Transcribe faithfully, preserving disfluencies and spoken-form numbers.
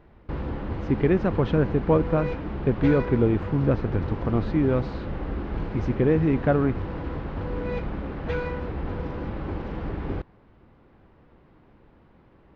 Si querés apoyar este podcast, te pido que lo difundas entre tus conocidos, y si querés dedicar un